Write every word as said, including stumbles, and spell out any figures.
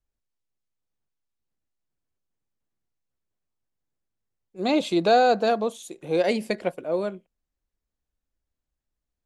ماشي. ده ده بص، هي اي فكره في الاول.